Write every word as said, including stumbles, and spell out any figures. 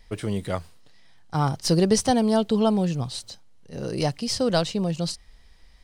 Kočovníka. A co kdybyste neměl tuhle možnost? Jaký jsou další možnosti?